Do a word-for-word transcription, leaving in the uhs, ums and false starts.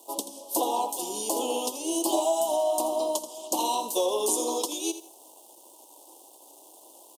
For people we love and those who need